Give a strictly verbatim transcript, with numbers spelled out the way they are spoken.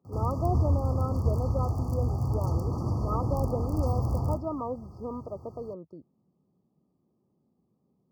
नागाजनानां जनजातीयनृत्यानि नागाजनीय सहजमौग्ध्यं प्रकटयन्ति।